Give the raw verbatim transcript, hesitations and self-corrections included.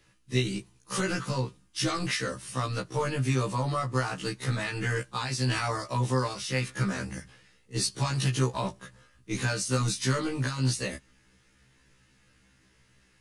the critical juncture from the point of view of Omar Bradley, Commander Eisenhower, overall Chief Commander, is Pointe du Hoc, because those German guns there,